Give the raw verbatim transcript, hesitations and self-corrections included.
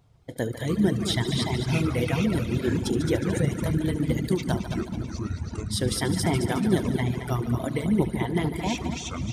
Tự thấy mình sẵn sàng hơn để đón nhận những chỉ dẫn về tâm linh để tu tập. Sự sẵn sàng đón nhận này còn mở đến một khả năng khác.